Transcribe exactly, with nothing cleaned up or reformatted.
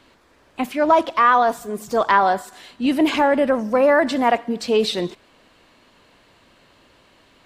If you're like Alice and still Alice, you've inherited a rare genetic mutation